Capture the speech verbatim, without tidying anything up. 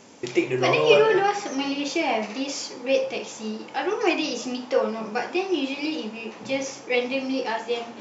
But then you know those Malaysia have this red taxi I don't know whether it's metered or not but then usually if you just randomly ask them